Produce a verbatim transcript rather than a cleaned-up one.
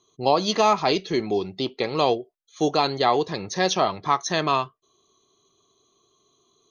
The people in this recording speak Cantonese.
我依家喺屯門蝶景路，附近有停車場泊車嗎？